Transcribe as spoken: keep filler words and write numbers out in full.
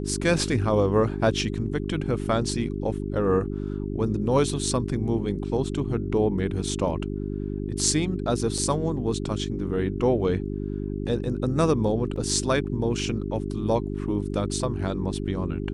Scarcely, however, had she convicted her fancy of error when the noise of something moving close to her door made her start. It seemed as if someone was touching the very doorway, and in another moment a slight motion of the lock proved that some hand must be on it.